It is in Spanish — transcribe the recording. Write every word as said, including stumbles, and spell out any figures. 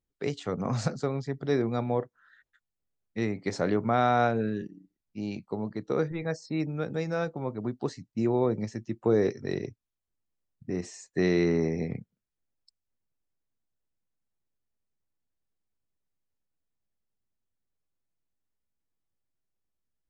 pecho, ¿no? Son siempre de un amor eh, que salió mal y como que todo es bien así, no, no hay nada como que muy positivo en ese tipo de, de, de, este...